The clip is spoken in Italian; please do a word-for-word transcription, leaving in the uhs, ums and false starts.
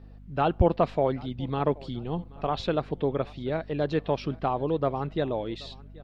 Dal portafogli di Marocchino trasse la fotografia e la gettò sul tavolo davanti a Loïs.